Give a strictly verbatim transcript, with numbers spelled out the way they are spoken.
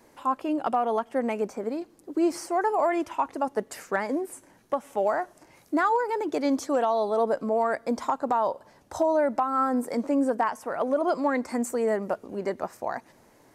Talking about electronegativity, we've sort of already talked about the trends before. Now we're going to get into it all a little bit more and talk about polar bonds and things of that sort a little bit more intensely than we did before.